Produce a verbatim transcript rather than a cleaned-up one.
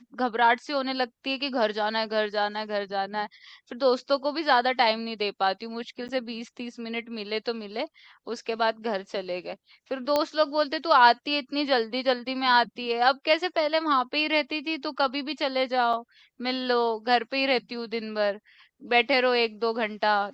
घबराहट सी होने लगती है कि घर जाना है, घर जाना है, घर जाना है। फिर दोस्तों को भी ज्यादा टाइम नहीं दे पाती हूँ, मुश्किल से बीस तीस मिनट मिले तो मिले, उसके बाद घर चले गए। फिर दोस्त लोग बोलते तू आती है इतनी जल्दी जल्दी में आती है, अब कैसे पहले वहां पे ही रहती थी तो कभी भी चले जाओ, मिल लो, घर पे ही रहती हूँ दिन भर, बैठे रहो एक दो घंटा,